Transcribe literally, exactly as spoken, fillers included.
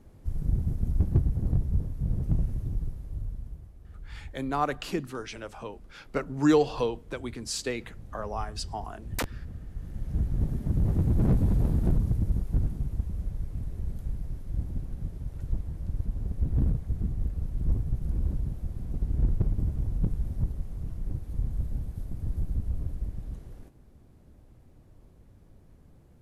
And not a kid version of hope, but real hope that we can stake our lives on.